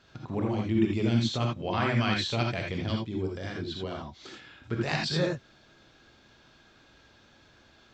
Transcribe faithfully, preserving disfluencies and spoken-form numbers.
What do I do to get unstuck? Why am I stuck? I can help you with that as well. But that's it.